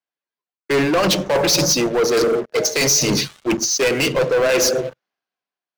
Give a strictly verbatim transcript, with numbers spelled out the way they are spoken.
A launch publicity was extensive, with semi-authorized